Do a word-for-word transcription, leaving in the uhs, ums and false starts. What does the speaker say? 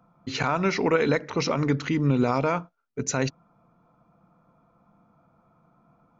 Mechanisch oder elektrisch angetriebene Lader bezeichnet